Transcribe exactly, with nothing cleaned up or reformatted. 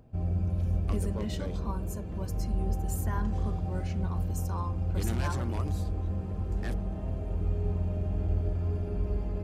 His initial concept was to use the Sam Cooke version of the song Personality.